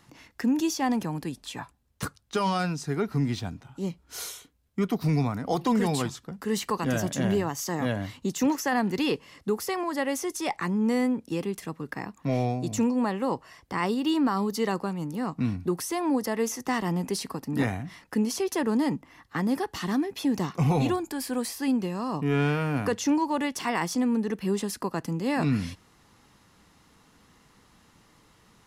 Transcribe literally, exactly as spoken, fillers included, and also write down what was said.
금기시하는 경우도 있죠. 특정한 색을 금기시한다. 예. 이것도 궁금하네요. 어떤 그렇죠. 경우가 있을까요? 그러실 것 같아서 예, 준비해왔어요. 예. 이 중국 사람들이 녹색 모자를 쓰지 않는 예를 들어볼까요? 오. 이 중국말로 다이리 마우즈라고 하면요. 음. 녹색 모자를 쓰다라는 뜻이거든요. 예. 근데 실제로는 아내가 바람을 피우다 오. 이런 뜻으로 쓰인대요. 예. 그러니까 중국어를 잘 아시는 분들은 배우셨을 것 같은데요. 음.